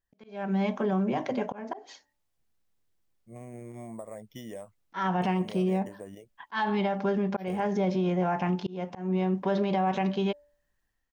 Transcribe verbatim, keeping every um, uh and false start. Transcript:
Te llamé de Colombia, ¿qué te acuerdas? Mm, Barranquilla. Ah, Tengo una amiga que es de Barranquilla. allí. Ah, mira, pues mi pareja Sí. es de allí, de Barranquilla también. Pues mira, Barranquilla.